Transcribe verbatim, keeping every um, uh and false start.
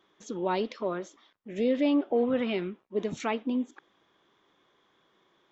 white horse rearing over him with a frightening